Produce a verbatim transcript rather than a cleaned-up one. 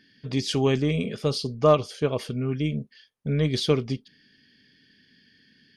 Ur d-ittwali taṣeddart ɣef nnuli nnig-s ur d-ikkat.